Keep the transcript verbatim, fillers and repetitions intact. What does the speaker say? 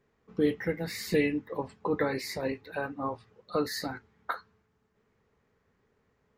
Patroness saint of good eyesight and of Alsace.